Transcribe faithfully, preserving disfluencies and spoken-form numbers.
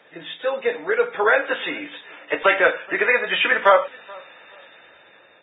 You can still get rid of parentheses. It's like a, you can think of the distributive property.